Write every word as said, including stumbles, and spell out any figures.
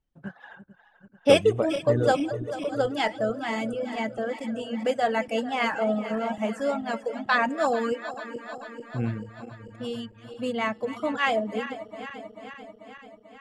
Thế Kiểu thì như vậy cũng nên cũng là giống cũng giống nhà tớ mà, như nhà tớ thì đi bây giờ là cái nhà ở Hải Dương là cũng bán rồi. Ừm. Thì vì là cũng không ai ở đấy.